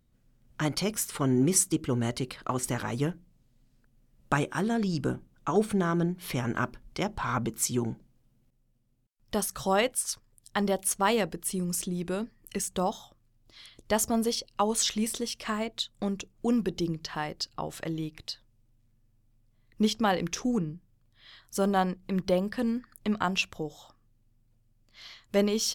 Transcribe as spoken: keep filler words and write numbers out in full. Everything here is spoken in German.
Ein Text von Miss Diplomatic aus der Reihe Bei aller Liebe, Aufnahmen fernab der Paarbeziehung. Das Kreuz an der Zweierbeziehungsliebe ist doch, dass man sich Ausschließlichkeit und Unbedingtheit auferlegt. Nicht mal im Tun, sondern im Denken, im Anspruch. Wenn ich